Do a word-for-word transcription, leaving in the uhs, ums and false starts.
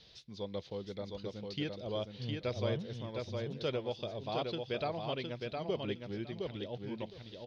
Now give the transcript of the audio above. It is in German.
Sonderfolge dann Sonderfolge präsentiert, dann aber präsentiert, das war jetzt erstmal was, was unter der Woche erwartet. Woche wer da nochmal den ganzen Überblick will, den Überblick auch nur noch